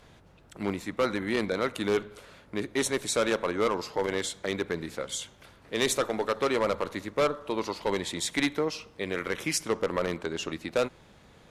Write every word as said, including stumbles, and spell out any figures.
municipal de vivienda en alquiler es necesaria para ayudar a los jóvenes a independizarse. En esta convocatoria van a participar todos los jóvenes inscritos en el registro permanente de solicitantes